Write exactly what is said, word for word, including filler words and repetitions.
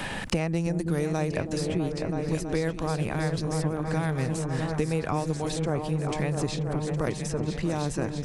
Standing in the gray light of the street, with bare brawny arms and soiled garments, they made all the more striking the transition from the brightness of the piazza